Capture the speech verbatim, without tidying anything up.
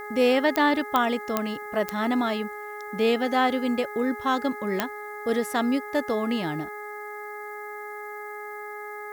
ദേവദാരു പാളിത്തോണി പ്രധാനമായും ദേവദാരുവിന്റെ ഉൾഭാഗം ഉള്ള ഒരു സംയുക്ത തോണിയാണ്.